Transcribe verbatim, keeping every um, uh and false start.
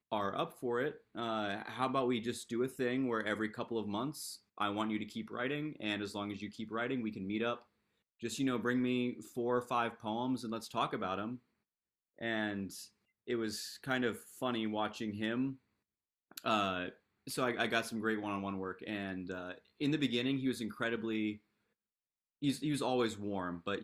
are up for it, uh, how about we just do a thing where every couple of months I want you to keep writing, and as long as you keep writing, we can meet up. Just, you know, bring me four or five poems and let's talk about them. And it was kind of funny watching him. Uh, so I, I got some great one-on-one work, and uh, in the beginning he was incredibly, he's, he was always warm, but